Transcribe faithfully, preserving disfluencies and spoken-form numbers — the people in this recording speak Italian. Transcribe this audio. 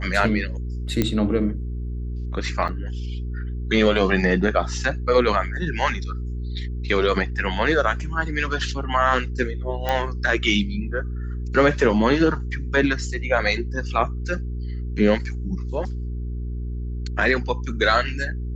A me Sì, almeno sì, sì, no, pure a me. così fanno. Quindi volevo prendere due casse, poi volevo cambiare il monitor, che volevo mettere un monitor anche magari meno performante, meno da gaming, però mettere un monitor più bello esteticamente, flat, quindi non più curvo, magari un po' più grande,